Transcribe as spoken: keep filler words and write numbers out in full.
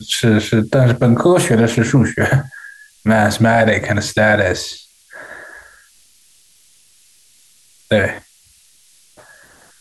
是是，但是本科学的是数学 ，mathematics and status。对，